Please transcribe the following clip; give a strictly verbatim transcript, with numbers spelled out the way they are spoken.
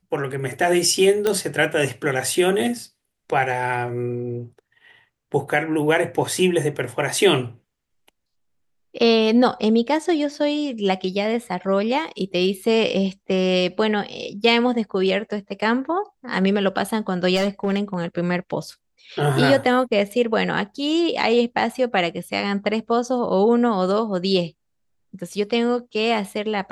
Por lo que me estás diciendo, se trata de exploraciones para mm, buscar lugares posibles de perforación. Eh, no, en mi caso yo soy la que ya desarrolla y te dice, este, bueno, eh, ya hemos descubierto este campo, a mí me lo pasan cuando ya descubren con el primer pozo. Y yo Ajá. tengo que decir, bueno, aquí hay espacio para que se hagan tres pozos o uno o dos o diez. Entonces yo tengo que hacer la